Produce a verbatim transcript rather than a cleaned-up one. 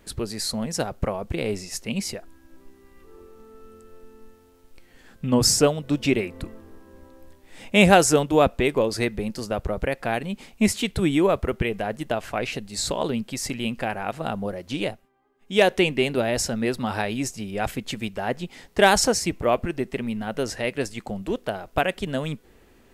exposições à própria existência. Noção do direito. Em razão do apego aos rebentos da própria carne, instituiu a propriedade da faixa de solo em que se lhe encarava a moradia. E atendendo a essa mesma raiz de afetividade, traça a si próprio determinadas regras de conduta para que não